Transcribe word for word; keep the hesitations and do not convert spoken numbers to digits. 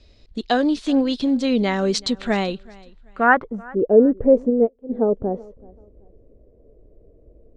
The only thing we can do now is to pray. God is the only person that can help us.